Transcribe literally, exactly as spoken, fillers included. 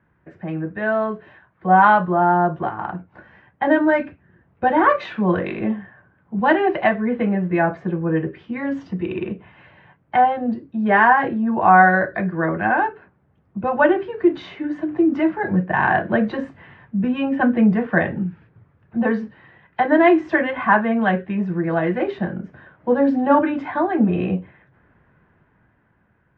it's paying the bills, blah, blah, blah. And I'm like, but actually, what if everything is the opposite of what it appears to be? And yeah, you are a grown-up, but what if you could choose something different with that? Like just being something different. There's, and then I started having like these realizations. Well, there's nobody telling me